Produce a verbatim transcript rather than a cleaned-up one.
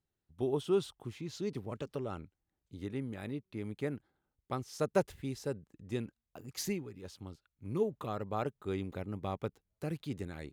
بہٕ اوسُس خوشی سۭتۍ وۄٹہٕ تُلان ییٚلہ میانہ ٹیمہ كین پنٔژستتھ فی صد دِن أکۍسٕے ؤریس منٛز نوٚو کارٕبار قٲیم کرنہٕ باپتھ ترقی دنہٕ آیہِ۔